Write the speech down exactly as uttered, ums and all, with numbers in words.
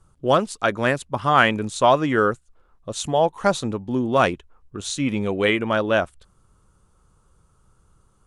Once I glanced behind and saw the earth, a small crescent of blue light, receding away to my left.